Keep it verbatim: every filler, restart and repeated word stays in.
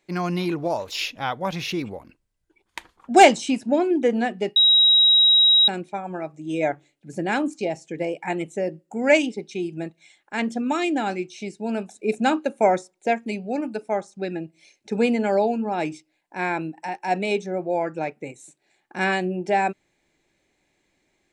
You know, Neil Walsh, uh, what has she won? Well, she's won the the Land Farmer of the Year. It was announced yesterday, and it's a great achievement. And to my knowledge, she's one of, if not the first, certainly one of the first women to win in her own right um, a, a major award like this. And um,